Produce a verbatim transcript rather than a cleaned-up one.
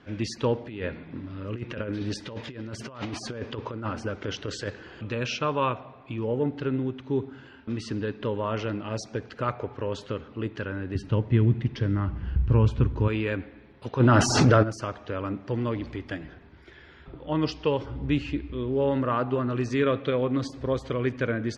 distopije, literarne distopije na stvarni svet oko nas. Dakle, što se dešava i u ovom trenutku, mislim da je to važan aspekt kako prostor literarne distopije utiče na prostor koji je oko nas danas aktuelan po mnogim pitanjima. Ono što bih u ovom radu analizirao, to je odnos prostora literarne distopije